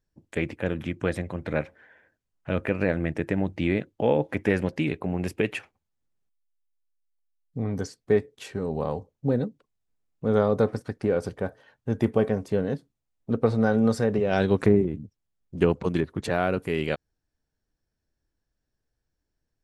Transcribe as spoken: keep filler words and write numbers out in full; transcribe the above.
Fate y Karol G puedes encontrar algo que realmente te motive o que te desmotive, como un despecho. Un despecho, wow. Bueno, me da otra perspectiva acerca de este tipo de canciones. Lo personal no sería algo que yo podría escuchar o que diga,